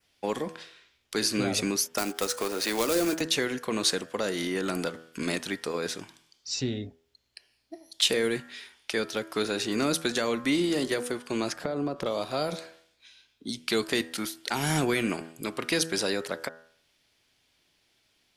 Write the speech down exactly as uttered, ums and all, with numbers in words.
morro, pues no Claro. hicimos tantas cosas. Igual obviamente chévere el conocer por ahí, el andar metro y todo eso. Sí. Chévere. ¿Qué otra cosa así? No, después ya volví, ahí ya fue con más calma a trabajar. Y creo que tú... Ah, bueno, no porque después hay otra casa.